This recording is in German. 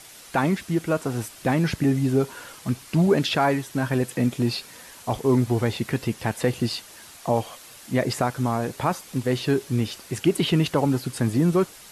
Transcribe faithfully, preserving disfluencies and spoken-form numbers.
dein Spielplatz, das ist deine Spielwiese und du entscheidest nachher letztendlich auch irgendwo, welche Kritik tatsächlich auch, ja, ich sage mal, passt und welche nicht. Es geht sich hier nicht darum, dass du zensieren sollst.